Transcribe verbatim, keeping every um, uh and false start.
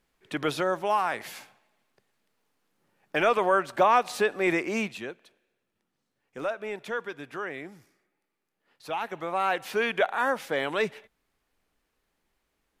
to preserve life. In other words, God sent me to Egypt. He let me interpret the dream so I could provide food to our family